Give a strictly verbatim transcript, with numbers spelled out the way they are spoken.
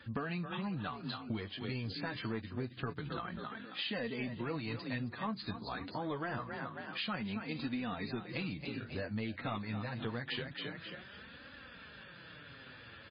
Burning pine knots, which, being saturated with turpentine, shed a brilliant and constant light all around, shining into the eyes of any deer that may come in that direction.